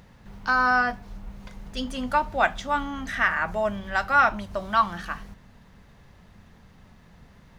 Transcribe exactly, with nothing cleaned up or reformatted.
เอ่อจริงๆก็ปวดช่วงขาบนแล้วก็มีตรงน่องอะค่ะ